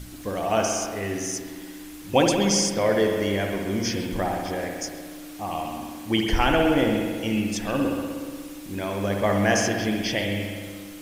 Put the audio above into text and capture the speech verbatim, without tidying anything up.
for us is once we started the Evolution project, um, we kind of went internal, you know, like our messaging changed.